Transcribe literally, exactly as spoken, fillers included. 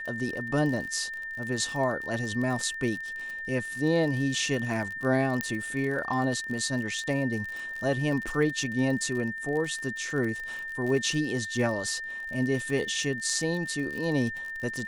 of the abundance of his heart let his mouth speak. If then he should have ground to fear honest misunderstanding, let him preach again to enforce the truth for which he is jealous. And if it should seem to any that the